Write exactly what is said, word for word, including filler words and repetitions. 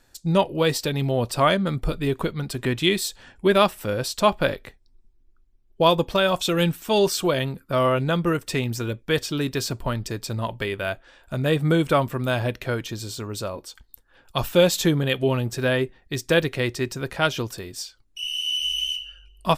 not waste any more time and put the equipment to good use with our first topic. While the playoffs are in full swing, there are a number of teams that are bitterly disappointed to not be there, and they've moved on from their head coaches as a result. Our first two minute warning today is dedicated to the casualties. Our